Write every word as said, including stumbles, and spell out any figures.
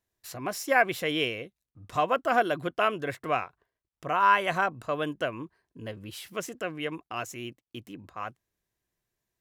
समस्याविषये भवतः लघुतां दृष्ट्वा प्रायः भवन्तं न विश्वसितव्यम् आसीत् इति भाति।